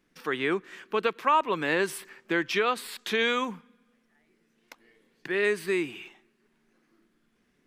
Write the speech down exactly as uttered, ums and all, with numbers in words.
for you. But the problem is they're just too busy.